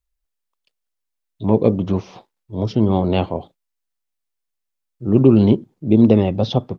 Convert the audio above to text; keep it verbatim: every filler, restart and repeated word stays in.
mook Abdou Diouf musuñoo neexoo lu dul ni bim demee ba soppi